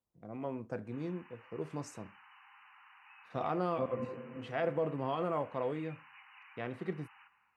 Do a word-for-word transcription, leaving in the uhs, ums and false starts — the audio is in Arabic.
يعني هم مترجمين الحروف نصا. فانا مش اه. مش عارف برضو، ما هو انا لو كرويه، يعني فكره